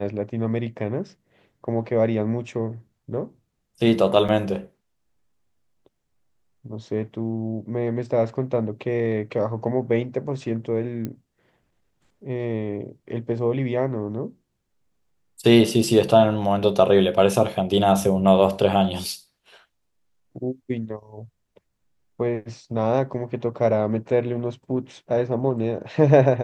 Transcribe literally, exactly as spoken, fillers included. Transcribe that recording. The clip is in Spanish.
latinoamericanas, como que varían mucho, ¿no? Sí, totalmente. No sé, tú me, me estabas contando que, que bajó como veinte por ciento el, eh, el peso boliviano, ¿no? Sí, sí, sí, está en un momento terrible. Parece Argentina hace unos dos, tres años. Uy, no. Pues nada, como que tocará meterle unos puts a esa moneda.